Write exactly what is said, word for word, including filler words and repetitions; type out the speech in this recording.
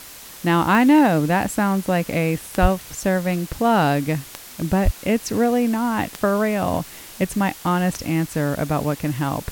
Now, I know that sounds like a self-serving plug, but it's really not, for real. It's my honest answer about what can help.